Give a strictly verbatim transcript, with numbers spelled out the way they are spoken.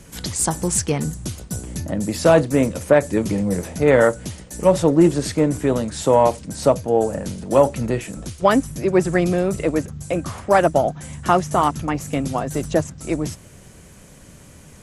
supple skin. And besides being effective, getting rid of hair, it also leaves the skin feeling soft and supple and well-conditioned. Once it was removed, it was incredible how soft my skin was. It just, it was